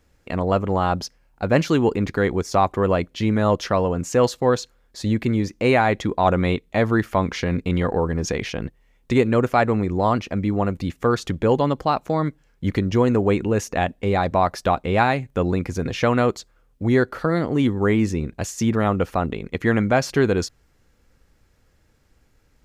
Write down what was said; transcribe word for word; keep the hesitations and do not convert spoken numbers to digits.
and Eleven Labs eventually will integrate with software like Gmail, Trello, and Salesforce, so you can use A I to automate every function in your organization. To get notified when we launch and be one of the first to build on the platform, you can join the waitlist at A I box dot A I. The link is in the show notes. We are currently raising a seed round of funding. If you're an investor that is